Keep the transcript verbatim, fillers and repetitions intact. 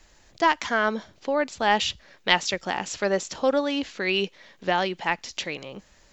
dot com forward slash masterclass for this totally free value-packed training.